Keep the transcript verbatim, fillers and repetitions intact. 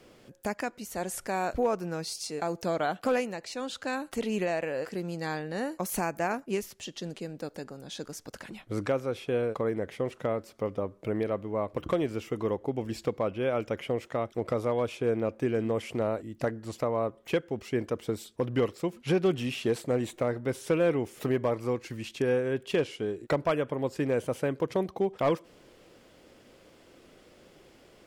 Taka pisarska płodność autora. Kolejna książka, thriller kryminalny, Osada, jest przyczynkiem do tego naszego spotkania. Zgadza się, kolejna książka, co prawda premiera była pod koniec zeszłego roku, bo w listopadzie, ale ta książka okazała się na tyle nośna i tak została ciepło przyjęta przez odbiorców, że do dziś jest na listach bestsellerów, co mnie bardzo oczywiście cieszy. Kampania promocyjna jest na samym początku, a już